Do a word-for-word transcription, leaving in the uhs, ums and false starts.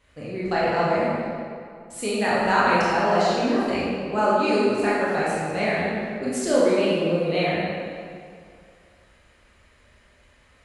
replied Albert, seeing that without my title I should be nothing, while you, sacrificing the Baron, would still remain the millionaire.